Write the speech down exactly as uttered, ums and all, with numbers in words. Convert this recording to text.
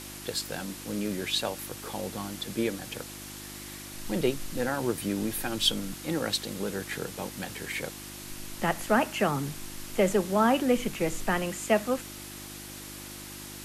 practice them when you yourself are called on to be a mentor. Wendy, in our review, we found some interesting literature about mentorship. That's right, John. There's a wide literature spanning several